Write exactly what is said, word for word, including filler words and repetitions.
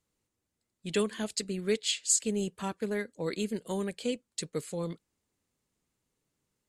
You don't have to be rich, skinny, popular, or even own a cape to perform.